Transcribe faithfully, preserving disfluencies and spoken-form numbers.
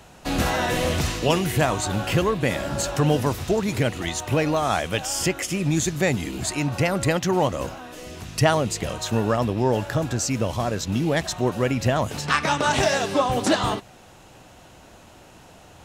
one thousand killer bands from over forty countries play live at sixty music venues in downtown Toronto. Talent scouts from around the world come to see the hottest new export-ready talent. I got my head rolled down.